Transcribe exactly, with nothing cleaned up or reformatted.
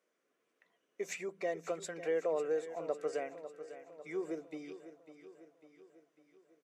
If you can concentrate always on the present, you will be